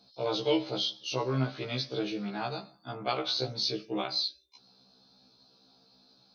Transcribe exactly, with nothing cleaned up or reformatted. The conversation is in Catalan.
A les golfes s'obre una finestra geminada amb arcs semicirculars.